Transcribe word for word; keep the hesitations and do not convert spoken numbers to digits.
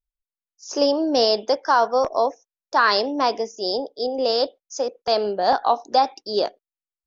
Slim made the cover of "Time" magazine in late September of that year.